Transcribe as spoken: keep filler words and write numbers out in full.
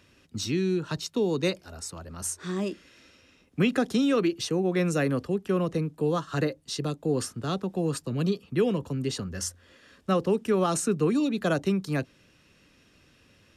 じゅうはちとうで争われます。はい、むいか金曜日正午現在の東京の天候は晴れ、芝コース、ダートコースともに良のコンディションです。なお東京は明日土曜日から天気が